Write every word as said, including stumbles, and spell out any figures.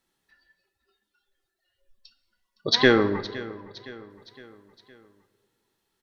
Let's go. Let's go. Let's go. Let's go. Let's go.